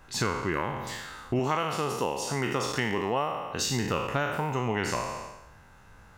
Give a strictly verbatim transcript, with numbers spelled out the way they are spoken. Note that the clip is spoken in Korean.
세웠고요. 우하람 선수도 삼 미터 스프링보드와 십 미터 플랫폼 종목에서